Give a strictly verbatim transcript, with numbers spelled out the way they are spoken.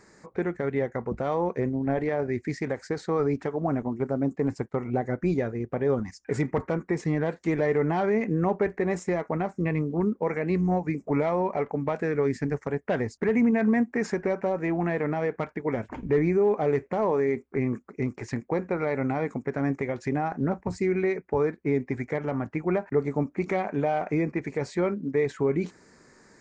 helicóptero que habría capotado en un área de difícil acceso de dicha comuna, concretamente en el sector La Capilla de Paredones. Es importante señalar que la aeronave no pertenece a CONAF ni a ningún organismo vinculado al combate de los incendios forestales. Preliminarmente se trata de una aeronave particular. Debido al estado de, en, en que se encuentra la aeronave completamente calcinada, no es posible poder identificar la matrícula, lo que complica la identificación de su origen